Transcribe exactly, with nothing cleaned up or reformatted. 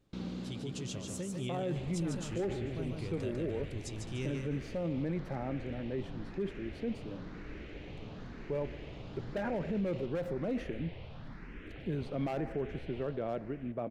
Five Union forces in the Civil War and has been sung many times in our nation's history since then. Well, the battle hymn of the Reformation is "A Mighty Fortress Is Our God," written by